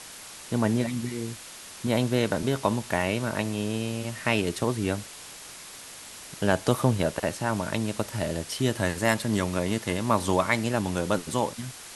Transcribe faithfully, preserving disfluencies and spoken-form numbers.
Nhưng mà như anh V như anh V bạn biết có một cái mà anh ấy hay ở chỗ gì không? Là tôi không hiểu tại sao mà anh ấy có thể là chia thời gian cho nhiều người như thế, mặc dù anh ấy là một người bận rộn nhá.